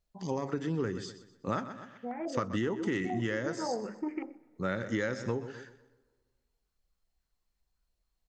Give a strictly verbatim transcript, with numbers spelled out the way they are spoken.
palavra de inglês, né? Sério? Sabia o quê? Yes, Não. né? Yes, no.